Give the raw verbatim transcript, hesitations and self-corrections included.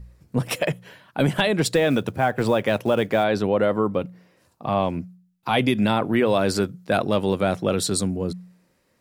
Like, I, I mean, I understand that the Packers like athletic guys or whatever, but um, I did not realize that that level of athleticism was